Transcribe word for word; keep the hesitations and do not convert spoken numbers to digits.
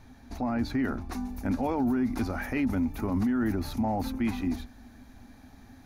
flies here. An oil rig is a haven to a myriad of small species.